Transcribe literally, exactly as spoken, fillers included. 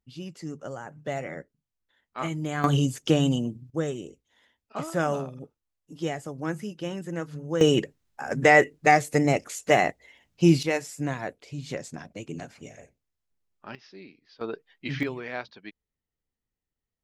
G-Tube a lot better. Oh. And now he's gaining weight. Oh. So, yeah, so once he gains enough weight, uh, that that's the next step. He's just not, he's just not big enough yet. I see. So that you feel mm-hmm. he has to be